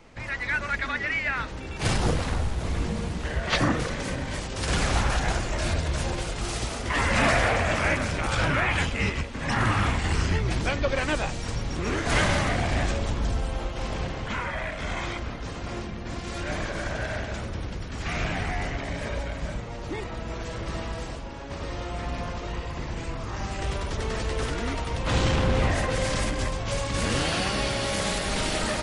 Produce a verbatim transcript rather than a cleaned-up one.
¡Ha llegado la caballería! ¡Ven aquí! ¡Dando granada!